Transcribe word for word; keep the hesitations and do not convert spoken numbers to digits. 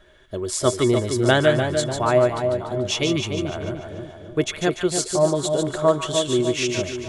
There was something in his manner, his quiet and unchanging manner, which kept us almost unconsciously restrained.